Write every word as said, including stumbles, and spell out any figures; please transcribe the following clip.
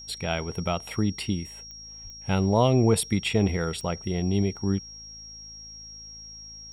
this guy with about three teeth and long wispy chin hairs like the anemic root.